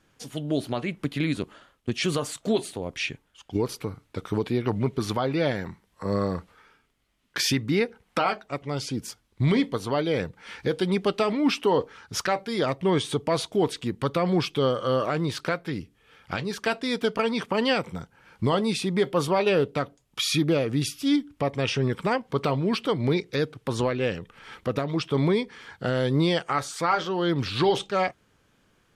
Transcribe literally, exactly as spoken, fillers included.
футбол смотреть по телевизору. Ну что за скотство вообще? Скотство. Так вот я говорю, мы позволяем э, к себе так относиться. Мы позволяем. Это не потому, что скоты относятся по-скотски, потому что э, они скоты. Они скоты, это про них понятно. Но они себе позволяют так себя вести по отношению к нам, потому что мы это позволяем. Потому что мы э, не осаживаем жестко